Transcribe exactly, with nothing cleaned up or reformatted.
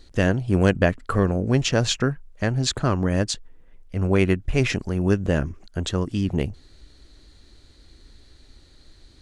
Then he went back to Colonel Winchester and his comrades and waited patiently with them until evening.